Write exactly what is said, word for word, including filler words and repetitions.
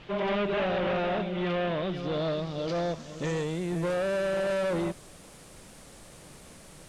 مادرم یا زهرا ای وای